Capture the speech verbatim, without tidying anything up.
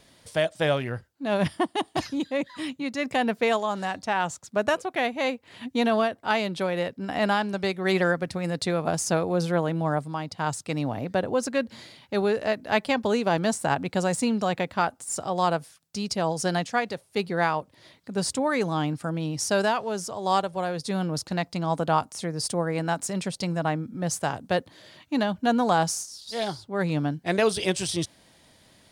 Fa- failure. No, you, you did kind of fail on that task, but that's okay. Hey, you know what? I enjoyed it, and, and I'm the big reader between the two of us, so it was really more of my task anyway. But it was a good. It was. I can't believe I missed that because I seemed like I caught a lot of details, and I tried to figure out the storyline for me. So that was a lot of what I was doing, was connecting all the dots through the story, and that's interesting that I missed that. But you know, nonetheless, yeah, we're human, and that was interesting.